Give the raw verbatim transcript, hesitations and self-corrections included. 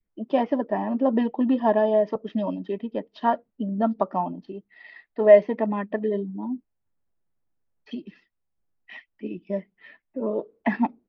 कैसे बताया, मतलब बिल्कुल भी हरा या ऐसा कुछ नहीं होना चाहिए, ठीक है, अच्छा एकदम पका होना चाहिए। तो वैसे टमाटर ले लेना। ठीक। ठीक है। तो